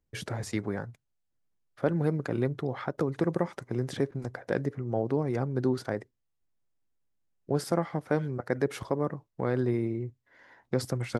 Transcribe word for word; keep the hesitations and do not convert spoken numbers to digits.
قشطة هسيبه يعني. فالمهم كلمته، وحتى قلت له براحتك اللي انت شايف انك هتأدي في الموضوع يا عم دوس عادي. والصراحة فاهم ما كدبش خبر وقال لي يا اسطى مش